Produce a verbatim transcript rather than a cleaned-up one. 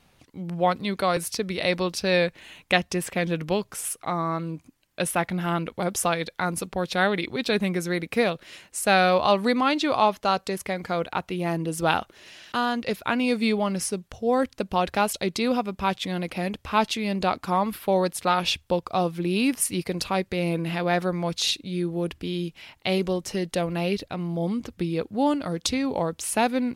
want you guys to be able to get discounted books on a secondhand website and support charity, which I think is really cool. So I'll remind you of that discount code at the end as well. And if any of you want to support the podcast, I do have a Patreon account, patreon.com forward slash book of leaves. You can type in however much you would be able to donate a month, be it one or two or seven